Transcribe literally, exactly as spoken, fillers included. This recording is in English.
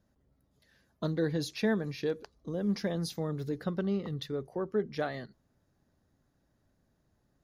Under his chairmanship, Lim transformed the company into a corporate giant.